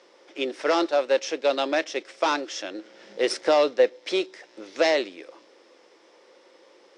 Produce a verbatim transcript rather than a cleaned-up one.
in front of the trigonometric function is called the peak value.